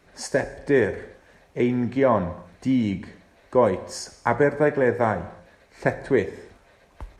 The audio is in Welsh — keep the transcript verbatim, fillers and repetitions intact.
Stepdir, Eingion, Dug, Goets, Aberdaugleddau, Lletwyth.